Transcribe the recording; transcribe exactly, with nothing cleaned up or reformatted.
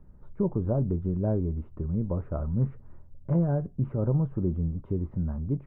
çok özel beceriler geliştirmeyi başarmış. Eğer iş arama sürecinin içerisinden geç